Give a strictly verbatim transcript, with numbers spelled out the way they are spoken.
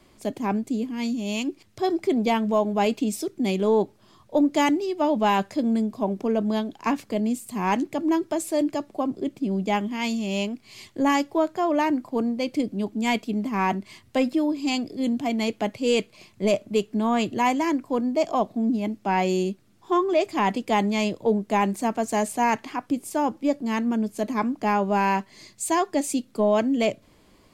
สถานที่หายแห้งเพิ่มขึ้นอย่างว่องไวที่สุดในโลกองค์การนี้เว้าว่าครึ่งหนึ่งของพลเมืองอัฟกานิสถานกำลังประเสริญกับความอึดหิวอย่างหายแห้งหลายกว่าเก้าล้านคนได้ถูกยกย้ายถิ่นฐานไปอยู่แห่งอื่นภายในประเทศและเด็กน้อยหลายล้านคนได้ออกโรงเรียนไปห้องเลขาธิการใหญ่องค์การสหประชาชาติรับผิดชอบเวียกงานมนุษยธรรมกล่าวว่าชาวกสิกรและ